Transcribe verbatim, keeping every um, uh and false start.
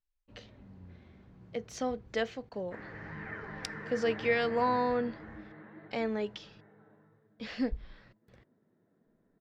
it's so difficult because like you're alone and like